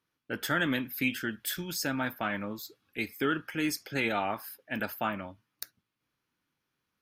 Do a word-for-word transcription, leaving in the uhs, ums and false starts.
The tournament featured two semifinals, a third-place play-off, and a final.